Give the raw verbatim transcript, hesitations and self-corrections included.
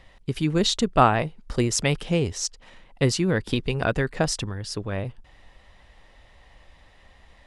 If you wish to buy, please make haste, as you are keeping other customers away.